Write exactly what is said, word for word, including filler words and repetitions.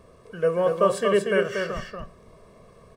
Levanta-se les perches.